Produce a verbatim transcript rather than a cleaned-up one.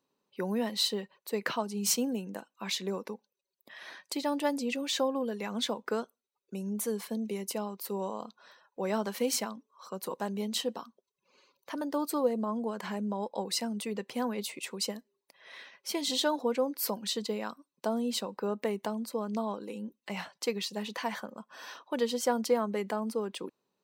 永远是最靠近心灵的二十六度。这张专辑中收录了两首歌，名字分别叫做《我要的飞翔》和《左半边翅膀》，它们都作为芒果台某偶像剧的片尾曲出现。现实生活中总是这样，当一首歌被当作闹铃，哎呀，这个实在是太狠了，或者是像这样被当作主